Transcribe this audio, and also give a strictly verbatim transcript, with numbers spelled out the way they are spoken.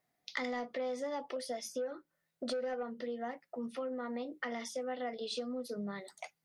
En la presa de possessió, jurava en privat conformement a la seva religió musulmana.